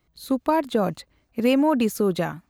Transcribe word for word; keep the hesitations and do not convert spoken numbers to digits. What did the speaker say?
ᱥᱩᱯᱚᱨ George ᱨᱮᱢᱳ ᱰᱤᱥᱳᱡᱟ